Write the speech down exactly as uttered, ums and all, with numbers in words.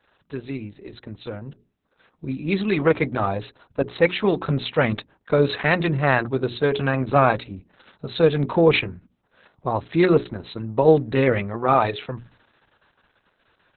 disease is concerned, we easily recognize that sexual constraint goes hand in hand with a certain anxiety, a certain caution, while fearlessness and bold daring arise from